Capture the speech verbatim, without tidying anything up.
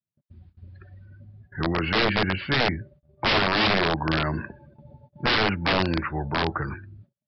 It was easy to see on the radiogram that his bones were broken.